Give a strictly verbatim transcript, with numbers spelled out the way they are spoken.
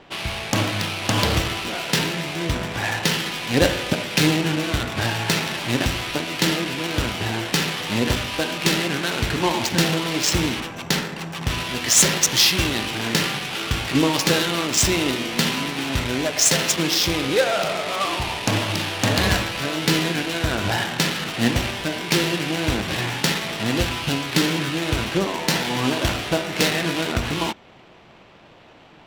Come on, stand on the scene like a sex machine. Come on, stand on the scene like a sex machine. Yo! And up and getting up, and up and getting up, and up and getting up. Go on, up and getting up. Come on.